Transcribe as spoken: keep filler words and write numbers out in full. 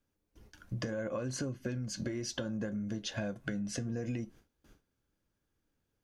There are also films based on them which have been similarly